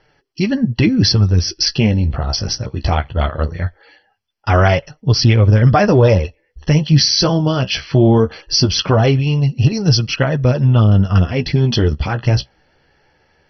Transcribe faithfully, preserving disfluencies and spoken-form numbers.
to even do some of this scanning process that we talked about earlier. All right, we'll see you over there. And by the way, thank you so much for subscribing, hitting the subscribe button on, on iTunes or the podcast.